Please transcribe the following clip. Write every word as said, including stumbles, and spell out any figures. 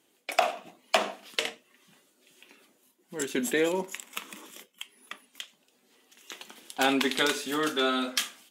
Where's your dill? And because you're the